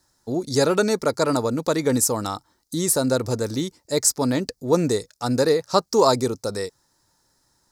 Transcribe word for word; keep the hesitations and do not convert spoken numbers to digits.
ಎರಡನೇ ಪ್ರಕರಣವನ್ನು ಪರಿಗಣಿಸೋಣ. ಈ ಸಂದರ್ಭದಲ್ಲಿ ಎಕ್ಸ್ಪೊನೆಂಟ್ ಒಂದೇ ಅಂದರೆ ಹತ್ತು ಆಗಿರುತ್ತದೆ.